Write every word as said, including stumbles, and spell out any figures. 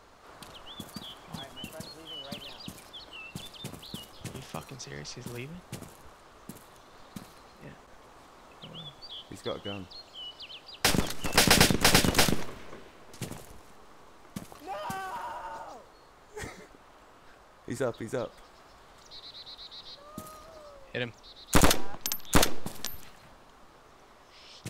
Alright, my friend's leaving right now. Are you fucking serious? He's leaving? Yeah. Oh. He's got a gun. No! He's up, he's up. Hit him.